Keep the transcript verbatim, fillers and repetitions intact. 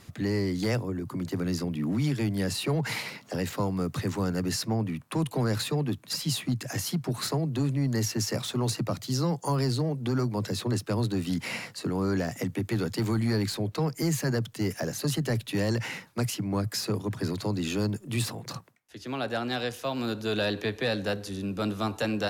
Hier, le comité valaisan du Oui Réunion. La réforme prévoit un abaissement du taux de conversion de six virgule huit à six pour cent, devenu nécessaire selon ses partisans en raison de l'augmentation de l'espérance de vie. Selon eux, la L P P doit évoluer avec son temps et s'adapter à la société actuelle. Maxime Moix, représentant des jeunes du centre. Effectivement, la dernière réforme de la L P P, elle date d'une bonne vingtaine d'années.